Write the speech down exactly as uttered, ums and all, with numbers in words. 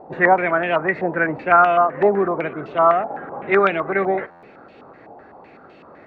llegar de manera descentralizada, desburocratizada, y bueno, creo que